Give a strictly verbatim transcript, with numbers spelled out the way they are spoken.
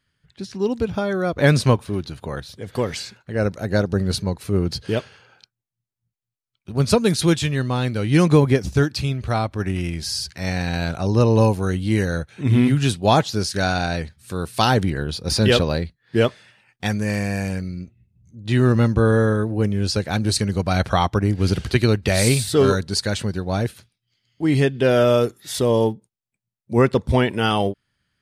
Just a little bit higher up. And smoked foods, of course. Of course. I got to I got to bring the smoked foods. Yep. When something's switching in your mind, though, you don't go get thirteen properties and a little over a year. Mm-hmm. You just watch this guy for five years, essentially. Yep. yep. And then, do you remember when you're just like, I'm just going to go buy a property? Was it a particular day so, or a discussion with your wife? We had, uh, so we're at the point now,